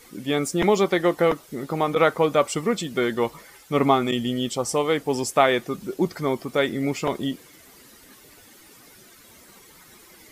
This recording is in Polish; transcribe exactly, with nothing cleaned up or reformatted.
Więc nie może tego komandora Colta przywrócić do jego normalnej linii czasowej. Pozostaje, tu, utknął tutaj i muszą i...